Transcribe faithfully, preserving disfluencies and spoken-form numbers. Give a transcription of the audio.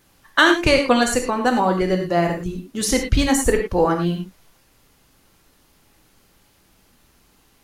Anche con la seconda moglie del Verdi, Giuseppina Strepponi.